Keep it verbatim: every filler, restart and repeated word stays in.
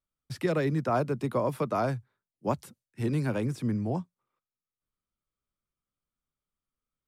sker der inde i dig, da det går op for dig? What? Henning har ringet til min mor?